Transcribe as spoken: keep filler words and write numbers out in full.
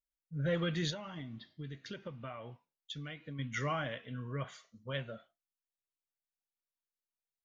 They were designed with a clipper bow to make them drier in rough weather.